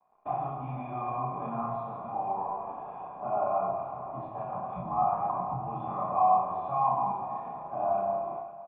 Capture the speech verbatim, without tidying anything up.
Attuativi uh, an answer for uh, instead of my composer about the song. Uh,